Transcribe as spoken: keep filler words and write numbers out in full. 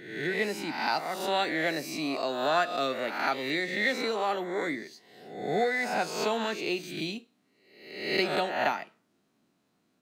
You're gonna see paths a lot. You're gonna see a lot of like Cavaliers. You're gonna see a lot of Warriors. Warriors have so much H P, they don't die.